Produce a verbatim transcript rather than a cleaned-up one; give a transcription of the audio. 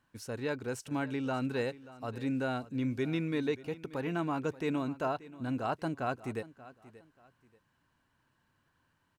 ನೀವ್ ಸರ್ಯಾಗ್ ರೆಸ್ಟ್ ಮಾಡ್ಲಿಲ್ಲ ಅಂದ್ರೆ ಅದ್ರಿಂದ ನಿಮ್ ಬೆನ್ನಿನ್ಮೇಲೆ ಕೆಟ್ಟ್ ಪರಿಣಾಮ ಆಗತ್ತೇನೋ ಅಂತ ನಂಗ್ ಆತಂಕ ಆಗ್ತಿದೆ.